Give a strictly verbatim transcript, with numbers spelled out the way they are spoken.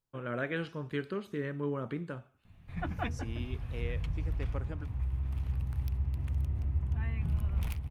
La verdad que esos conciertos tienen muy buena pinta. Sí, eh, fíjate, por ejemplo,